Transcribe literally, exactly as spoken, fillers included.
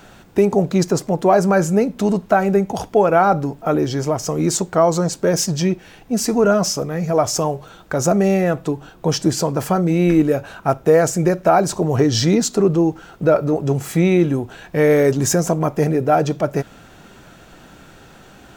tem conquistas pontuais, mas nem tudo está ainda incorporado à legislação. E isso causa uma espécie de insegurança, né, em relação ao casamento, constituição da família, até assim, detalhes como o registro do, da, do, de um filho, é, licença maternidade e paternidade.